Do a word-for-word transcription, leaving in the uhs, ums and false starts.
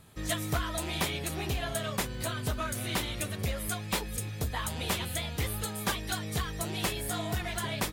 Just follow me, cause we need a little controversy, cause it feels so empty without me. I said this looks like a job for me, so everybody